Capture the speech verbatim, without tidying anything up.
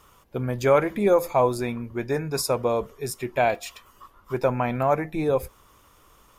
The majority of housing within the suburb is detached, with a minority of